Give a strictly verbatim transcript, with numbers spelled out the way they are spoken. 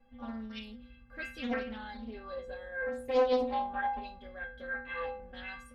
only Christy Wignon, who is our sales and marketing director at Mass